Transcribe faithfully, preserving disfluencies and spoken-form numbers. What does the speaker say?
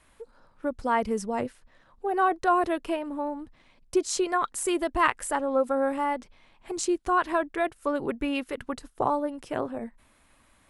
replied his wife. "When our daughter came home, did she not see the pack saddle over her head? And she thought how dreadful it would be if it were to fall and kill her.